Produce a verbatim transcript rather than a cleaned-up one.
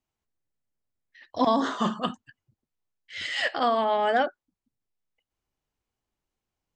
อ๋อ อ๋อ แล้ว